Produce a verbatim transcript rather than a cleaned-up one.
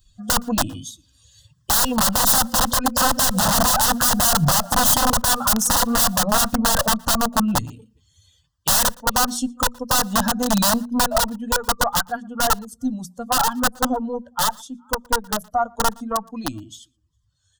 da polícia. Em uma dasa pagpalitrata bahwa ang kadar batrasurkan ansarna bangla টিমার অর্থায়ন করলে এর প্রধান শিক্ষক তথা জিহাদের লিঙ্কম্যান অভিযোগে গত আঠাশ জুলাই মুফতি মুস্তাফা আহমেদ সহ মোট আট শিক্ষককে গ্রেফতার করেছিল পুলিশ।